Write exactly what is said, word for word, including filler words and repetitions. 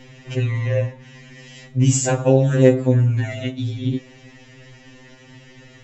del dissapore con i